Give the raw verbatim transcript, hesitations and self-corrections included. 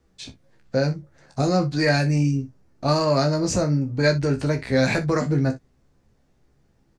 فاهم. انا ب- يعني اه انا مثلا بجد قلت لك احب اروح بالمترو.